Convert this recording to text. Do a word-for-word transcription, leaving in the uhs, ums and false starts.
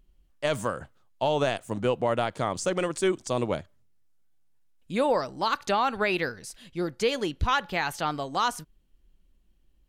ever. All that from Built Bar dot com. Segment number two, it's on the way. You're Locked On Raiders, your daily podcast on the Las